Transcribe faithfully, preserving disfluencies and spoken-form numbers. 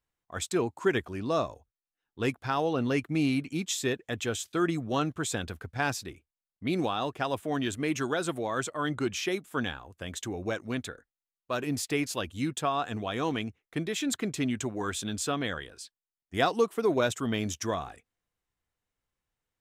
are still critically low. Lake Powell and Lake Mead each sit at just thirty-one percent of capacity. Meanwhile, California's major reservoirs are in good shape for now, thanks to a wet winter. But in states like Utah and Wyoming, conditions continue to worsen in some areas. The outlook for the West remains dry.